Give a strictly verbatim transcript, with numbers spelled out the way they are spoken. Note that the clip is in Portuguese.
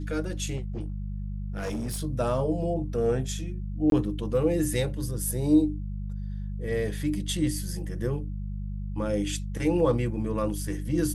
cada time. Aí isso dá um montante gordo. Tô dando exemplos assim, é, fictícios, entendeu? Mas tem um amigo meu lá no serviço